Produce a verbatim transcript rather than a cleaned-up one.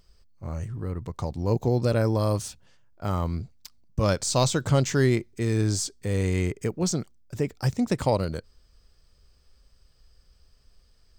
Uh, he wrote a book called Local that I love. Um, but Saucer Country is a, it wasn't, I think, I think they called it